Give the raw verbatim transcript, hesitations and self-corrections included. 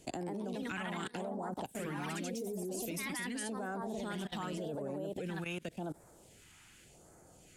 And, and you know, I don't want, I don't want that for you. I want you to use Facebook and Instagram in a positive way, in a way that kind of